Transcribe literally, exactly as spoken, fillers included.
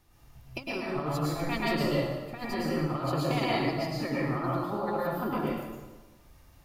Innermost transit, transit modes and external modes are funded.